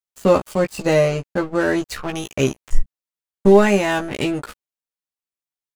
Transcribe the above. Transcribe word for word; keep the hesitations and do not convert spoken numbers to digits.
thought for today, February twenty-eighth. Who I am in